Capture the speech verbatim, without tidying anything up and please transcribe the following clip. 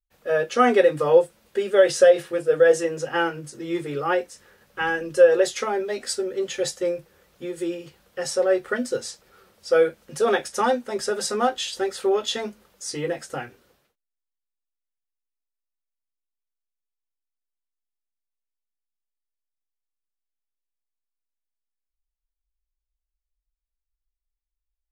Uh, try and get involved, be very safe with the resins and the U V light, and uh, let's try and make some interesting U V S L A printers. So until next time, thanks ever so much, thanks for watching, see you next time.